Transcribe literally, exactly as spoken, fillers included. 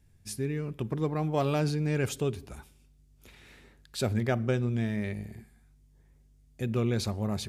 Το πρώτο πράγμα που αλλάζει είναι η ρευστότητα. Ξαφνικά μπαίνουν εντολές αγοράς